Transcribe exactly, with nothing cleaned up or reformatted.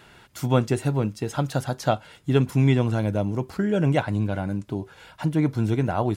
두 번째, 세 번째, 삼 차, 사 차 이런 북미 정상회담으로 풀려는 게 아닌가라는 또 한쪽의 분석이 나오고